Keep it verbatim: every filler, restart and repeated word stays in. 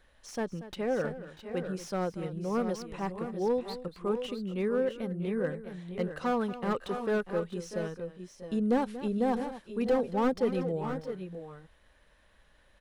sudden terror when he saw the enormous pack of wolves approaching nearer and nearer, and calling out to Ferko, he said, "Enough, enough, we don't want any more."